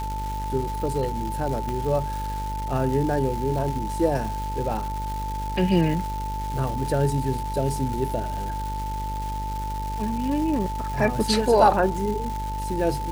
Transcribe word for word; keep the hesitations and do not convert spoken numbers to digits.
就是特色名菜嘛，比如说啊、呃、云南有云南米线，对吧？嗯哼。那我们江西就是江西米粉。嗯，还不错。新疆是大盘鸡，新疆是